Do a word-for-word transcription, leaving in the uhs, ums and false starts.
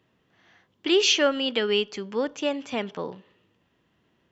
please show me the way to Bo Tien Temple